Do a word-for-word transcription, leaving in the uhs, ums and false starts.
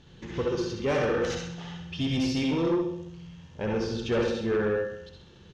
put this together, P V C glue, and this is just your